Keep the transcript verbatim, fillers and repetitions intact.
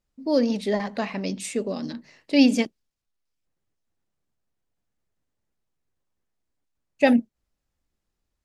部一直都还没去过呢。就以前转